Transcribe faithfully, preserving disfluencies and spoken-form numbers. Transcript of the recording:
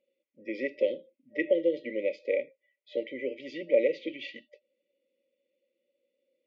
Des étangs, dépendances du monastère, sont toujours visibles à l'est du site.